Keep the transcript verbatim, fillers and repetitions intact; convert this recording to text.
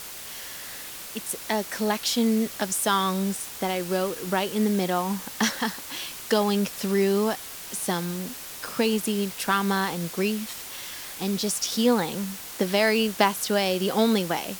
It's a collection of songs that I wrote right in the middle, going through some crazy trauma and grief and just healing the very best way, the only way